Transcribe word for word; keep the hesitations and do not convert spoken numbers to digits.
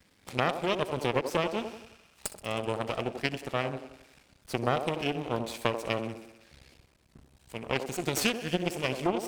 nachhören auf unserer Webseite. Äh, da haben wir alle Predigtreihen zum Nachhören eben. Und falls ähm, von euch das interessiert, wie ging das denn eigentlich los?